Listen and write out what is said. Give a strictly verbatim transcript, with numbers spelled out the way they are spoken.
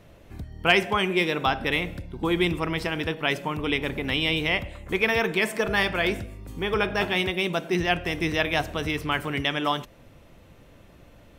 price point की अगर बात करें तो कोई भी इन्फॉर्मेशन अभी तक प्राइस पॉइंट को लेकर के नहीं आई है, लेकिन अगर गेस करना है प्राइस, मेरे को लगता है कहीं ना कहीं बत्तीस हज़ार तैंतीस हज़ार के आसपास ये स्मार्टफोन इंडिया में लॉन्च